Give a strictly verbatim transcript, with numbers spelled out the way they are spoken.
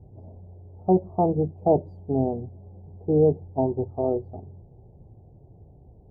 Five hundred tribesmen appeared on the horizon.